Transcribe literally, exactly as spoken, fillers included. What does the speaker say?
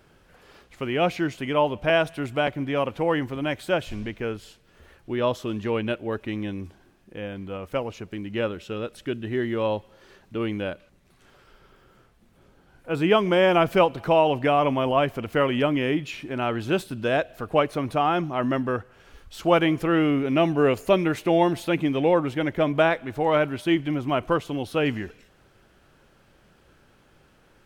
It's for the ushers to get all the pastors back in the auditorium for the next session, because we also enjoy networking and, and uh, fellowshipping together. So that's good to hear you all doing that. As a young man, I felt the call of God on my life at a fairly young age, and I resisted that for quite some time. I remember sweating through a number of thunderstorms, thinking the Lord was going to come back before I had received Him as my personal Savior.